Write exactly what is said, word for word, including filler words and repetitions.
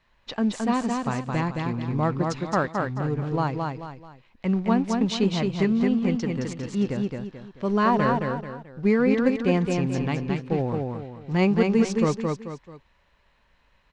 unsatisfied vacuum in Margaret's heart and mode of life. And once when she had dimly hinted this to Edith, the latter, wearied with dancing the night before, languidly stroked